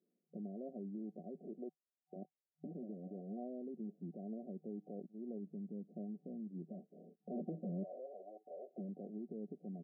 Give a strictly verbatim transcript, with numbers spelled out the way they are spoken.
同埋咧係要解決呢個咁佢形容咧呢段時間咧係對國會理政嘅創傷熱啊，咁啊通常咧係要改善國會嘅職權文